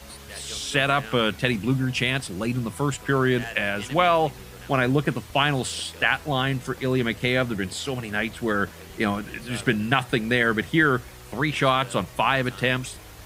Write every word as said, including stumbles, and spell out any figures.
set up a Teddy Blueger chance late in the first period as well. When I look at the final stat line for Ilya Mikheyev, there have been so many nights where, you know, there's been nothing there. But here, three shots on five attempts,